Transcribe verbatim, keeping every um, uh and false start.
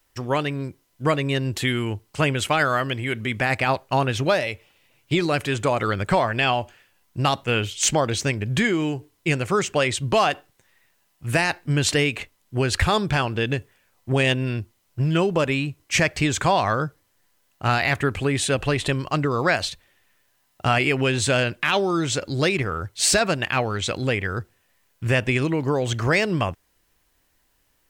running running in to claim his firearm and he would be back out on his way. He left his daughter in the car. Now, not the smartest thing to do in the first place, but that mistake was compounded when nobody checked his car uh, after police uh, placed him under arrest. Uh, it was uh, hours later, seven hours later, that the little girl's grandmother